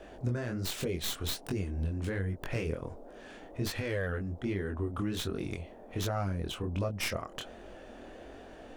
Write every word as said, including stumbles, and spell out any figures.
The man's face was thin and very pale. His hair and beard were grizzly. His eyes were bloodshot.